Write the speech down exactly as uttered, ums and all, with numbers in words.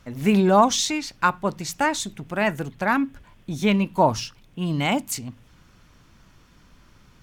δηλώσεις από τη στάση του Προέδρου Τραμπ γενικώς. Είναι έτσι?